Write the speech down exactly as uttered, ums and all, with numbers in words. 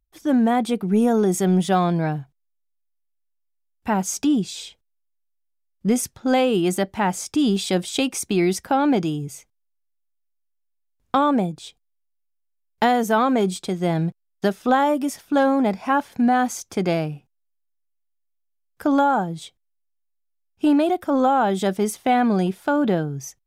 the magic realism genre. Pastiche. This play is a pastiche of Shakespeare's comedies. Homage. As homage to them, the flag is flown at half-mast today. Collage. He made a collage of his family photos.